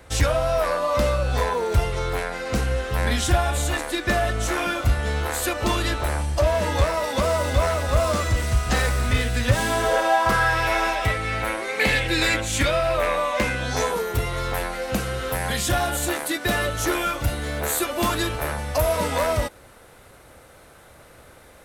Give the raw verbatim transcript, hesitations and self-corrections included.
Прижавшись к тебе, чую, все будет о-о-о-о-о. Эх, медляй, медлячок. Прижавшись к тебе, чую, все будет о-о-о.